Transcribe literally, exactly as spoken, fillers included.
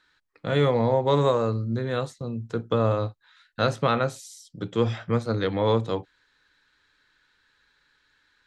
ايوه، ما هو بره الدنيا اصلا تبقى. أنا اسمع ناس بتروح مثلا الامارات او